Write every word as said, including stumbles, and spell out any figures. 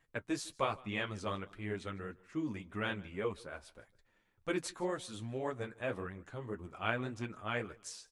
At this spot the Amazon appears under a truly grandiose aspect, but its course is more than ever encumbered with islands and islets,